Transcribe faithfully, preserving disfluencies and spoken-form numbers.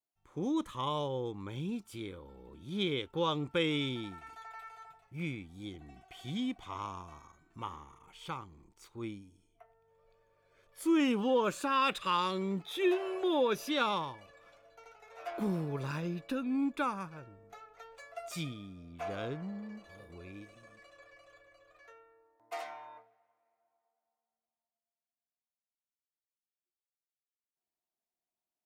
葡萄美酒夜光杯，欲饮琵琶马上催。醉卧沙场君莫笑，古来征战几人回。